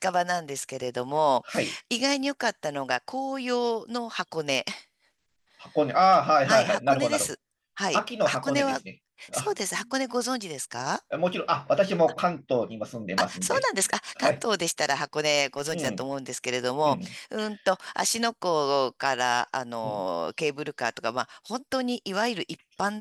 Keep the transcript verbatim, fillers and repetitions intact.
側なんですけれども、はい。意外に良かったのが紅葉の箱根。箱根、ああ、はいはい、はいはい。なるほど、なるほど。箱根です。はい。秋の箱箱根は、根ですね。あ、そうです。箱根ご存知ですか？もちろん、あ、私も関東に今住んであ、ますんで。そうなんですか。あ、関はい。東でしたら箱根ご存知だとうん、思うんですけれども、うん、うんと、芦ノ湖から、あうん、の、ケーブルカーとか、まあ、本当にいわゆる一般